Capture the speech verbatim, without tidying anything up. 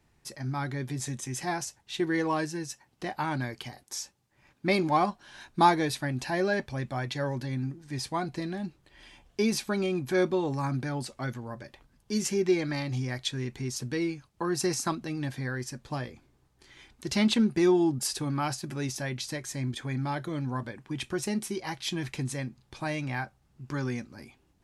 and Margot visits his house, she realises there are no cats. Meanwhile, Margot's friend Taylor, played by Geraldine Viswanathan, is ringing verbal alarm bells over Robert. Is he the man he actually appears to be, or is there something nefarious at play? The tension builds to a masterfully staged sex scene between Margot and Robert, which presents the action of consent playing out brilliantly.